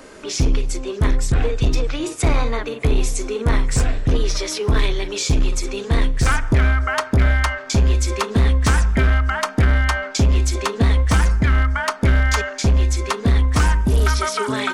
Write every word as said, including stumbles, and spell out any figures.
We shake it to the max. Will the D J please turn up the bass to the max? Please just rewind, let me shake it to the max. Shake it to the max. Shake it to the max. Shake, shake it to the max. Please just rewind.